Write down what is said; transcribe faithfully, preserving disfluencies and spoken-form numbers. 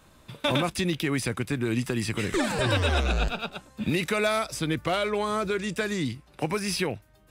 En Martinique, oui, c'est à côté de l'Italie, c'est correct. Nicolas, ce n'est pas loin de l'Italie. Proposition.